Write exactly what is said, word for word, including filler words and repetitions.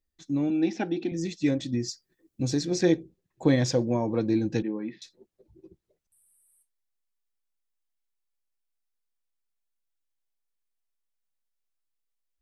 Não, nem sabia que ele existia antes disso. Não sei se você conhece alguma obra dele anterior a isso.